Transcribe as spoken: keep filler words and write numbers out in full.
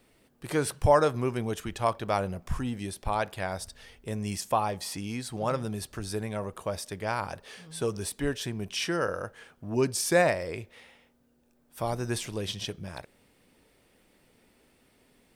Because part of moving, which we talked about in a previous podcast, in these five C's, one of them is presenting our request to God. Mm-hmm. So the spiritually mature would say, Father, this relationship matters.